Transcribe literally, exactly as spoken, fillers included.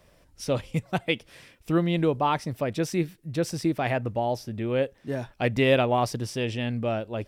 So he like threw me into a boxing fight just see if, just to see if I had the balls to do it. Yeah, I did. I lost a decision, but like